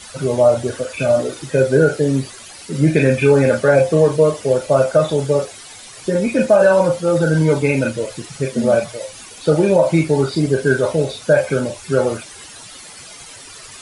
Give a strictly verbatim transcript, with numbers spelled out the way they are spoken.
to a lot of different genres, because there are things that you can enjoy in a Brad Thor book or a Clive Cussler book. Then you can find elements of those in a Neil Gaiman book if you pick the right book. So we want people to see that there's a whole spectrum of thrillers